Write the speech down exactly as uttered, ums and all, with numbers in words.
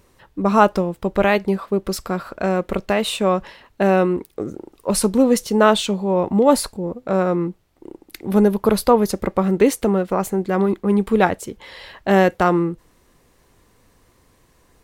багато в попередніх випусках е, про те, що е, особливості нашого мозку, е, вони використовуються пропагандистами, власне, для маніпуляцій. Е, там